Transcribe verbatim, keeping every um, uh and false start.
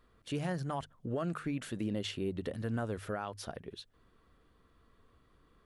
She has not one creed for the initiated and another for outsiders.